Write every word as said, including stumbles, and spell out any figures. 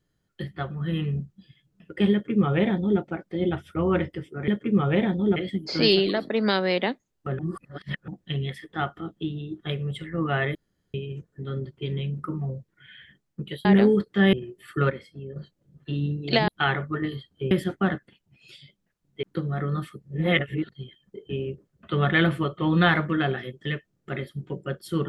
Estamos en, creo que es la primavera, ¿no? La parte de las flores, que florece la primavera, ¿no? La y todas esas Sí, la cosas. primavera. Bueno, en esa etapa y hay muchos lugares eh, donde tienen como muchos me Claro, gusta eh, florecidos y hay claro. árboles de esa parte de tomar una foto nervios, de, de, eh, tomarle la foto a un árbol a la gente le parece un poco absurdo